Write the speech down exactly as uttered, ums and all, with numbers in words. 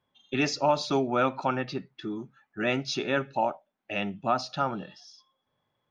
It is also well connected to Renchi Airport and bus terminus.